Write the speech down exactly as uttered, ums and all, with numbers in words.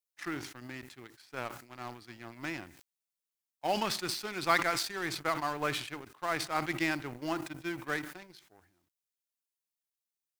truth for me to accept when I was a young man. Almost as soon as I got serious about my relationship with Christ, I began to want to do great things for him.